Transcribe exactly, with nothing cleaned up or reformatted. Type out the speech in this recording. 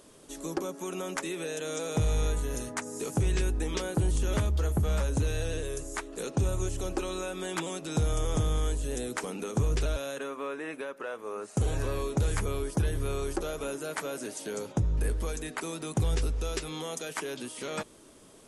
Desculpa por não te ver hoje. Teu filho tem mais um show pra fazer. Eu tua voz controla mesmo de longe. Quando eu voltar eu vou ligar pra você. Um voo, dois voos, três voos, tu vas a fazer show. Depois de tudo conto todo o meu cachê do show.